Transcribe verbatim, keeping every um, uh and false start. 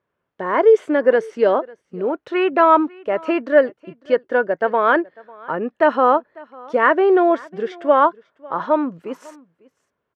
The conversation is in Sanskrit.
प्यारिस् नगरस्य नोट्रे-डाम् केथेड्रल् इत्यत्र गतवान् अन्तः क्यावेनोर्स् दृष्ट्वा अहं विस्मितः।